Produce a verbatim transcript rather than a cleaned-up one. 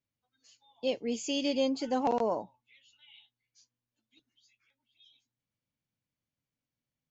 It receded into the hole.